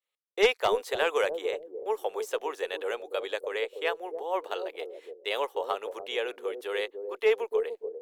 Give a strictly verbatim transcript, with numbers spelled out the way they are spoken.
এই কাউন্সেলৰগৰাকীয়ে মোৰ সমস্যাবোৰ যেনেদৰে মোকাবিলা কৰে সেয়া মোৰ বৰ ভাল লাগে। তেওঁৰ সহানুভূতি আৰু ধৈৰ্য্যৰে গোটেইবোৰ কৰে।